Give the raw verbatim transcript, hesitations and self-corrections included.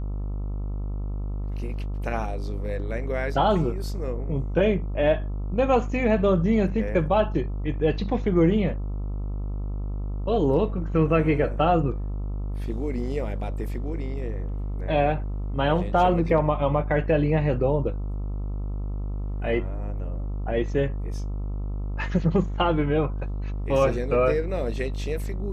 Que, que tazo, velho? Lá em Goiás tazo? Não tem isso, não. Não tem? É um negocinho redondinho assim é. Que você bate. É tipo figurinha. Ô, louco, que você não sabe o que é tazo? Figurinha, ó, é bater figurinha. Né? É, mas é um tazo que de... é, uma, é uma cartelinha redonda. Aí, ah, não. Aí você Esse... não sabe mesmo. Esse a gente não teve, não. A gente tinha figurinha.